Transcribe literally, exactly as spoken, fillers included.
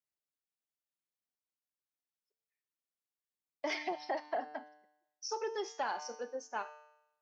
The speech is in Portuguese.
Só pra testar, só pra testar.